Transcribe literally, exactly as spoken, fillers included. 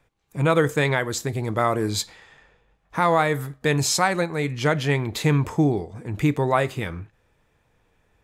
Another thing I was thinking about is how I've been silently judging Tim Pool and people like him.